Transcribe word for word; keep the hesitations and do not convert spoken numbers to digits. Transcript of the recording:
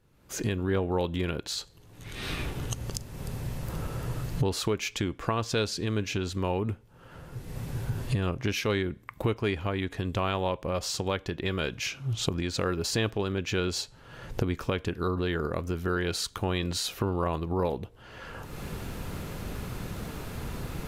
in real-world units. We'll switch to process images mode. You know, just show you quickly how you can dial up a selected image. So these are the sample images that we collected earlier of the various coins from around the world.